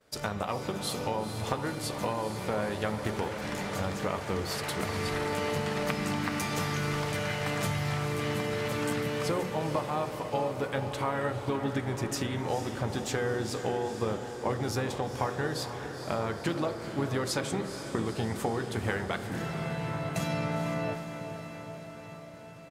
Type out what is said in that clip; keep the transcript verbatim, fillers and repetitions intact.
and the outlooks of hundreds of uh, young people uh, throughout those tours. So on behalf of the entire Global Dignity team, all the country chairs, all the organizational partners, uh, good luck with your session. We're looking forward to hearing back from you.